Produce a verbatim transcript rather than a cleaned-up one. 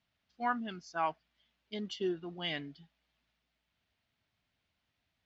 transform himself into the wind.